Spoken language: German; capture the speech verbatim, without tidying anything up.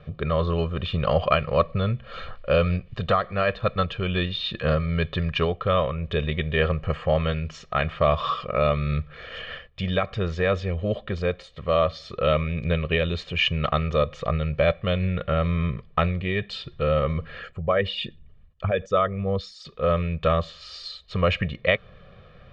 genauso würde ich ihn auch einordnen. Ähm, The Dark Knight hat natürlich ähm, mit dem Joker und der legendären Performance einfach ähm, die Latte sehr, sehr hoch gesetzt, was ähm, einen realistischen Ansatz an den Batman ähm, angeht. Ähm, wobei ich halt sagen muss, ähm, dass zum Beispiel die Act